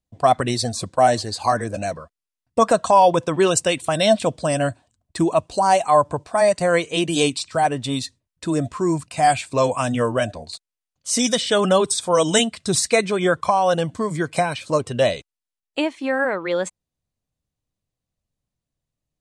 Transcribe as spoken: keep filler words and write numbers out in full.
properties and surprises harder than ever. Book a call with the Real Estate Financial Planner to apply our proprietary eighty-eight strategies to improve cash flow on your rentals. See the show notes for a link to schedule your call and improve your cash flow today. If you're a real estate